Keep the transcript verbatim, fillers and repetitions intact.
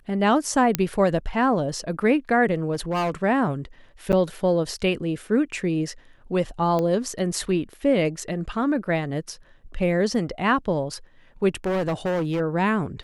And outside before the palace a great garden was walled round, filled full of stately fruit trees, with olives and sweet figs and pomegranates, pears and apples, which bore the whole year round.